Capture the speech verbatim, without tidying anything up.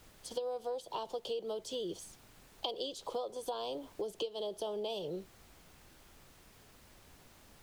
to the reverse applique motifs, and each quilt design was given its own name.